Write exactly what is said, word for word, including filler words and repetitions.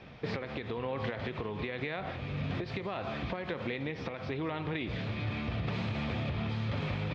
इस सड़क के दोनों ओर ट्रैफिक को रोक दिया गया। इसके बाद फाइटर प्लेन ने सड़क से ही उड़ान भरी।